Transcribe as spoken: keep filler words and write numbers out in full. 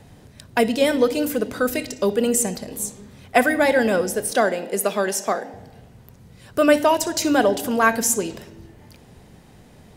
I began looking for the perfect opening sentence. Every writer knows that starting is the hardest part. But my thoughts were too muddled from lack of sleep.